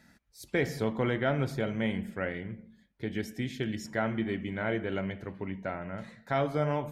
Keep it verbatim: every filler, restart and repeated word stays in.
Spesso collegandosi al mainframe, che gestisce gli scambi dei binari della metropolitana, causano